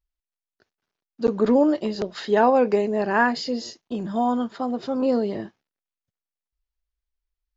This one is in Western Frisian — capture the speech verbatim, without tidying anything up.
De grûn is al fjouwer generaasjes yn hannen fan de famylje.